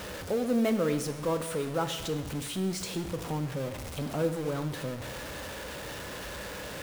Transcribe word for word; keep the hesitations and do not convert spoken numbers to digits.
All the memories of Godfrey rushed in a confused heap upon her and overwhelmed her.